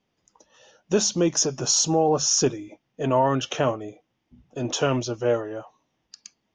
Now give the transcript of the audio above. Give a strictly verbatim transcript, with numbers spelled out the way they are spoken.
This makes it the smallest city in Orange County in terms of area.